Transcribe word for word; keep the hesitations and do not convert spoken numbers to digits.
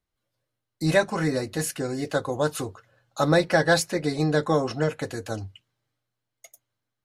Irakurri daitezke horietako batzuk hamaika gaztek egindako hausnarketetan.